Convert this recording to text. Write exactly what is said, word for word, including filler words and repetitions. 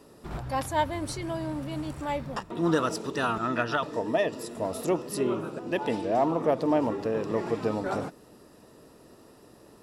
Ca să avem și noi un venit mai bun. Unde v-ați putea angaja? Comerț, construcții, depinde. Am lucrat în mai multe locuri de muncă.